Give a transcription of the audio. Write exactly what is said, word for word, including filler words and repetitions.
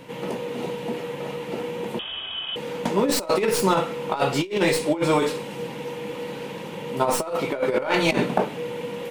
Ну и, соответственно, отдельно использовать насадки, как и ранее,